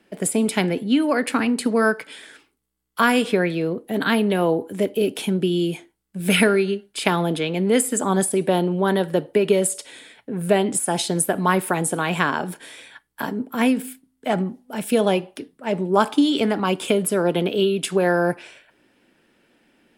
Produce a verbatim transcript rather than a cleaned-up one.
at the same time that you are trying to work. I hear you, and I know that it can be very challenging. And this has honestly been one of the biggest vent sessions that my friends and I have. Um, I've, um, I feel like I'm lucky in that my kids are at an age where